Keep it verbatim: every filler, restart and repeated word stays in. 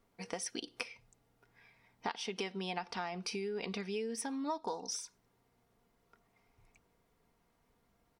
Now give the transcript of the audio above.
this week. That should give me enough time to interview some locals.